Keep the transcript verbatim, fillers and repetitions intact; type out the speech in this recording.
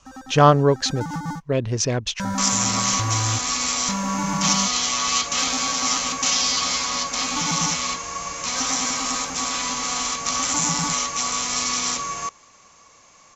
John Rokesmith read his abstracts.